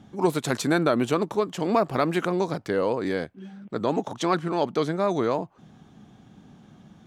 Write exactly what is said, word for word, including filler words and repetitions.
으로서 잘 지낸다면 저는 그건 정말 바람직한 것 같아요. 예, 그러니까 너무 걱정할 필요는 없다고 생각하고요.